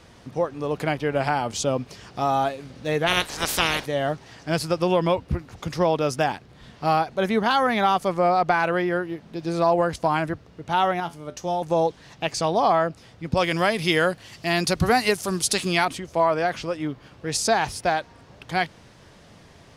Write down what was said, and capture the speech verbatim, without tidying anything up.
Important little connector to have. So uh, they, that's the side there, and that's what the, the little remote control does that. Uh, but if you're powering it off of a, a battery, you're, you're, this all works fine. If you're, you're powering off of a twelve volt X L R, you can plug in right here, and to prevent it from sticking out too far, they actually let you recess that connect